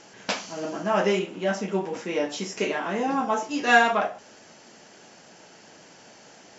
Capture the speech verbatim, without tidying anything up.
Alamak, nowadays you ask me go buffet ah, cheesecake ah, !aiya! must eat ah, but